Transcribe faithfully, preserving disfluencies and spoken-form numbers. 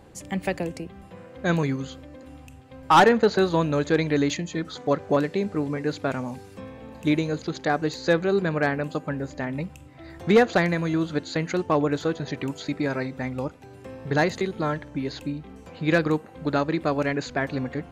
and faculty. M O Us. Our emphasis on nurturing relationships for quality improvement is paramount, leading us to establish several memorandums of understanding. We have signed M O Us with Central Power Research Institute C P R I Bangalore, Bhilai Steel Plant B S P, Hira Group, Godavari Power and Ispat Limited,